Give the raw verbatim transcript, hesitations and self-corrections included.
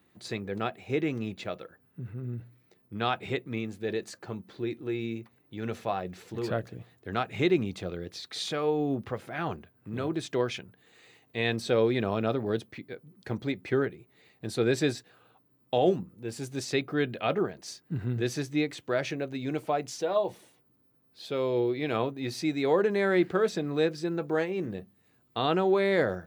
They're not hitting each other. Mm-hmm. Not hit means that it's completely unified, fluid. Exactly. They're not hitting each other. It's so profound, no yeah. distortion. And so, you know, in other words, pu- complete purity. And so this is Om. This is the sacred utterance. Mm-hmm. This is the expression of the unified self. So, you know, you see the ordinary person lives in the brain, unaware,